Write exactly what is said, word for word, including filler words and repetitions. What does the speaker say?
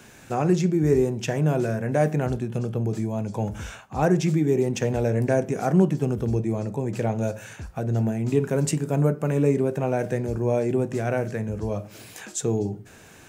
நாலு GB variant சைனாவில் ரெண்டாயிரத்தி நானூற்றி தொண்ணூத்தொம்பது யுவானுக்கும் ஆறு ஜிபி வேரியன்ட் சைனாவில் ரெண்டாயிரத்தி அறுநூற்றி தொண்ணூத்தொம்பது யுவானுக்கும் விற்கிறாங்க. அது நம்ம இந்தியன் கரன்சிக்கு கன்வெர்ட் பண்ணையில் இருபத்தி நாலாயிரத்தி ஐநூறுரூவா இருபத்தி ஆறாயிரத்தி ஐநூறுரூவா. ஸோ